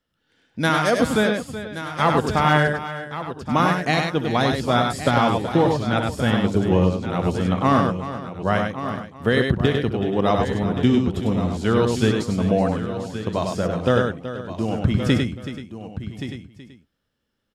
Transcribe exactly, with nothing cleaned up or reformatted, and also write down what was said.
Now, now ever since, since now, I, retired, I retired, my active lifestyle, of course, is not the same as it was when I was in the Army, right? Very predictable what I was going to do between zero six in the morning to about seven thirty, doing P T.